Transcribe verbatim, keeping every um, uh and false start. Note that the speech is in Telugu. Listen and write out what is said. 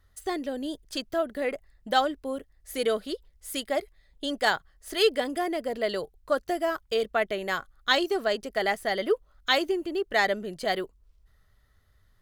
రాజస్థాన్లోని చిత్తౌడ్గఢ్, ధౌల్పూర్, సిరోహీ, సీకర్, ఇంకా శ్రీగంగానగర్లలో కొత్తగా ఏర్పాటైన ఐదు వైద్య కళాశాలలు ఐదింటిని ప్రారంభించారు.